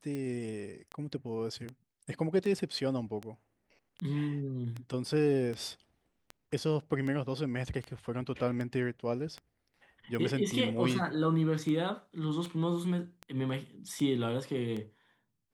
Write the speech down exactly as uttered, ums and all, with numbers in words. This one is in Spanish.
te, ¿cómo te puedo decir? Es como que te decepciona un poco. Mm, Entonces, esos primeros dos semestres que fueron totalmente virtuales, yo me e- Es sentí que, o muy, sea, la universidad, los dos primeros dos meses, me imag- sí, la verdad es que